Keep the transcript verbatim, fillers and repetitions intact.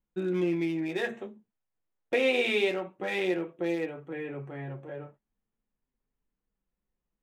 mi, mi, mi de esto. Pero, pero, pero, pero, pero, pero.